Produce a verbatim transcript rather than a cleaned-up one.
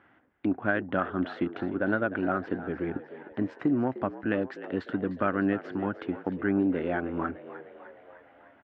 inquired Durham City, with another glance at Beryl, and still more perplexed as to the baronet's motive for bringing the young man.